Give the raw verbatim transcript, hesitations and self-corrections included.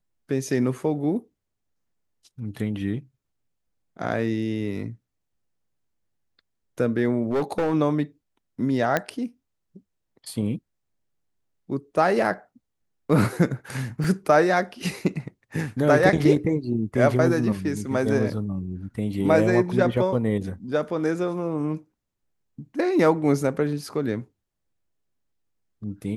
Pensei no Fogu, Entendi. aí também o Okonomiyaki, Sim. o Taiyaki, o Taiyaki, Não, entendi, Taiyaki. entendi. Entendi Rapaz, mais é o nome. difícil, mas Entendi mais o é. nome. Entendi. Mas É aí uma do comida Japão, japonesa. japonesa eu não, não- tem alguns, né, pra gente escolher. Entendi.